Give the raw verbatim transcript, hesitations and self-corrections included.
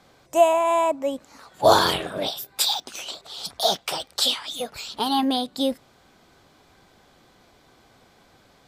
Deadly. Water is deadly. It could kill you and it make you